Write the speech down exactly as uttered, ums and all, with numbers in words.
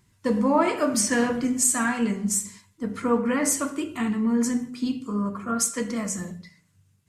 The boy observed in silence the progress of the animals and people across the desert.